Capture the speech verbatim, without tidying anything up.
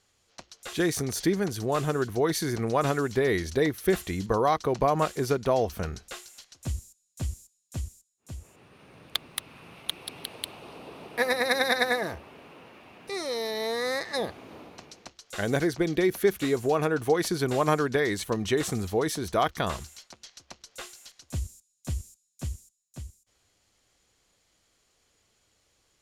Jason Stevens, one hundred Voices in one hundred days. Day fifty, Barack Obama is a dolphin. And that has been day fifty of one hundred Voices in one hundred days from jasons voices dot com.